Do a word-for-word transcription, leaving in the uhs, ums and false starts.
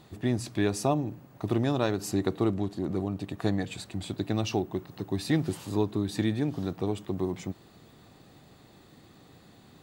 В принципе, я сам, который мне нравится и который будет довольно-таки коммерческим, все-таки нашел какой-то такой синтез, золотую серединку для того, чтобы, в общем,